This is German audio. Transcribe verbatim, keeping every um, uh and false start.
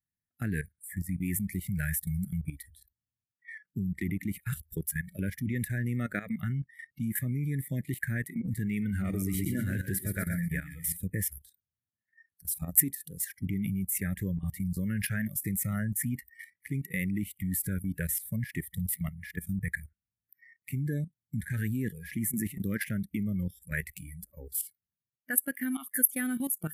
alle für sie wesentlichen Leistungen anbietet. Und lediglich acht Prozent aller Studienteilnehmer gaben an, die Familienfreundlichkeit im Unternehmen habe sich innerhalb des vergangenen Jahres verbessert. Das Fazit, das Studieninitiator Martin Sonnenschein aus den Zahlen zieht, klingt ähnlich düster wie das von Stiftungsmann Stefan Becker. Kinder und Karriere schließen sich in Deutschland immer noch weitgehend aus. Das bekam auch Christiane Hosbach